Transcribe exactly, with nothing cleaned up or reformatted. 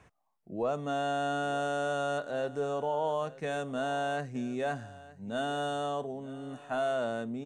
وما أدراك ما هي نار حامية